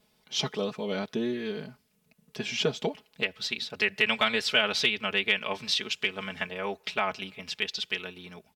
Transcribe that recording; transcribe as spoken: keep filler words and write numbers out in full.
så glad for at være. Det, det synes jeg er stort. Ja, præcis. Og det, det er nogle gange lidt svært at se, når det ikke er en offensiv spiller, men han er jo klart ligaens bedste spiller lige nu.